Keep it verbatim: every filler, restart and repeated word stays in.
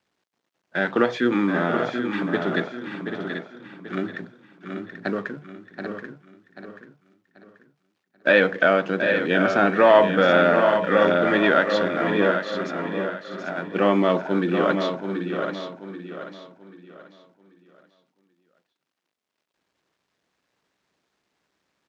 آه كل واحد فيهم آه حبيته جدا حبيته جدا تمام كده حلوة كده حلوة كده حلوة كده ايوه ك- اه تلاتة أيوة. يعني مثلا رعب آه، رعب كوميدي واكشن او آه، دراما وكوميدي واكشن كوميدي واكشن كوميدي واكشن